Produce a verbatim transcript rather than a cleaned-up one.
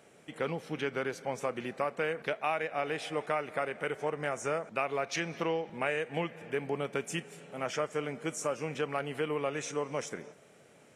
că nu fuge de responsabilitate, că are aleși locali care performează, dar la centru mai e mult de îmbunătățit în așa fel încât să ajungem la nivelul aleșilor noștri.